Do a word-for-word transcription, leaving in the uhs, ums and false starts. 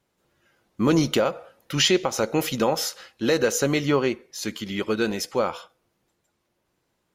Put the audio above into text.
Monica, touchée par sa confidence, l'aide à s'améliorer, ce qui lui redonne espoir.